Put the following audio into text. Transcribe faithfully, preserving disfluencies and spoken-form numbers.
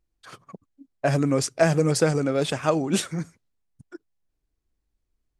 اهلا وس... اهلا وسهلا يا باشا، حول.